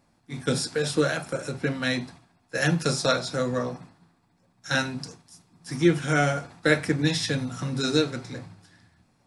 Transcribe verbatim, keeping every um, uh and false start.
because special effort has been made to emphasize her role and to give her recognition undeservedly.